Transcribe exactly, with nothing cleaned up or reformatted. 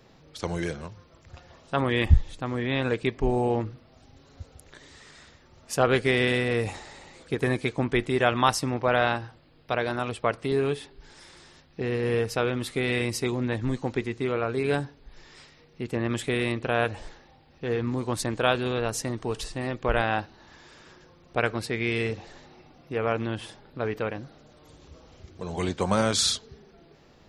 Está muy bien, ¿no? Está muy bien, está muy bien. El equipo sabe que, que tiene que competir al máximo para, para ganar los partidos. Eh, sabemos que en segunda es muy competitiva la liga y tenemos que entrar eh, muy concentrados al cien por ciento para, para conseguir llevarnos la victoria, ¿no? Bueno, un golito más